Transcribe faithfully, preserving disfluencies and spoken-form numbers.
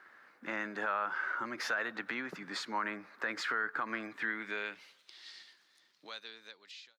And uh, I'm excited to be with you this morning. Thanks for coming through the weather that would shut